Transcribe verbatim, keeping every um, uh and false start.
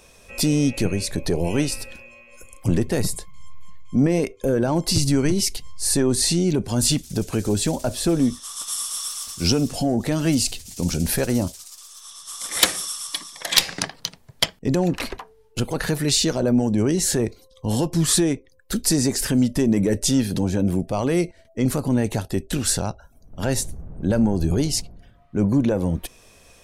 risque terroriste, on le déteste. Mais euh, la hantise du risque, c'est aussi le principe de précaution absolue. Je ne prends aucun risque, donc je ne fais rien. Et donc, je crois que réfléchir à l'amour du risque, c'est repousser toutes ces extrémités négatives dont je viens de vous parler, et une fois qu'on a écarté tout ça, reste l'amour du risque, le goût de l'aventure.